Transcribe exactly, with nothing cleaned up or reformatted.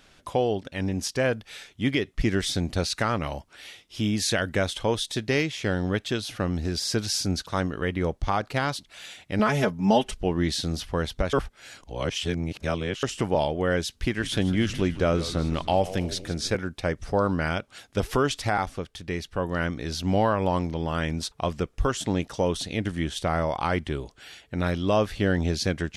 cold, and instead you get Peterson Toscano. He's our guest host today, sharing riches from his Citizens Climate Radio podcast, and I have multiple reasons for a special. First of all, whereas Peterson usually does an all things considered type format, the first half of today's program is more along the lines of the personally close interview style I do, and I love hearing his interchange